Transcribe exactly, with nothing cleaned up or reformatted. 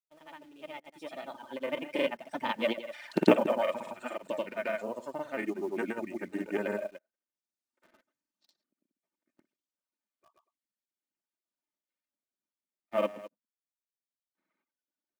เลยไม่ได้เกิดคำถามเยอะเราตอบได้ได้เพราะเขาให้ดูเรื่องดีกันดีเยอะเลยครับ